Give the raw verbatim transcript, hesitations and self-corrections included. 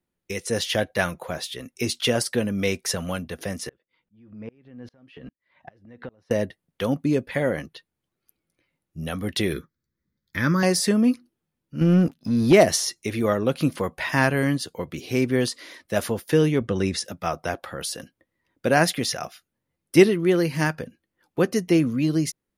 It's a shutdown question. It's just going to make someone defensive. You made an assumption. As Nicola said, don't be a parent. Number two, am I assuming? Mm, yes, if you are looking for patterns or behaviors that fulfill your beliefs about that person. But ask yourself, did it really happen? What did they really say?